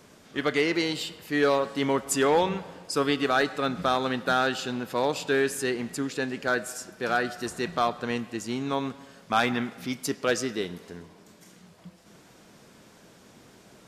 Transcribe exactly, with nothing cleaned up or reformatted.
übergebe ich für die Motion sowie die weiteren parlamentarischen Vorstöße im Zuständigkeitsbereich des Departements Innern meinem Vizepräsidenten.